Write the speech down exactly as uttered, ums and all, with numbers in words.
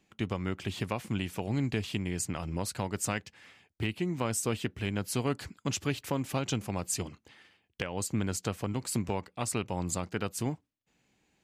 über mögliche Waffenlieferungen der Chinesen an Moskau gezeigt. Peking weist solche Pläne zurück und spricht von Falschinformation. Der Außenminister von Luxemburg, Asselborn, sagte dazu: